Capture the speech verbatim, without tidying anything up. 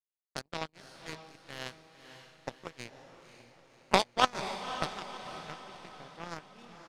สันดานนี้เป็นดินแดนของตัวเองเพราะว่าสำหรับนักวิชาการว่านี่